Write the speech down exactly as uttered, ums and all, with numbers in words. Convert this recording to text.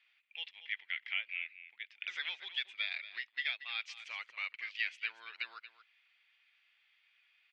Multiple people got cut, and we'll get to that. I say, we'll, we'll get to that. We we got lots to talk about because yes, there were there were